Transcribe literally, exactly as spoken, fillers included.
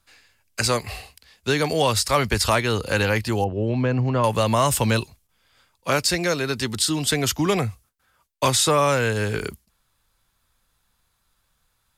Altså, jeg ved ikke om ordet stram i betrækket er det rigtige ord at bruge, men hun har jo været meget formel. Og jeg tænker lidt, at det betyder, hun sænker skuldrene. Og så... Øh,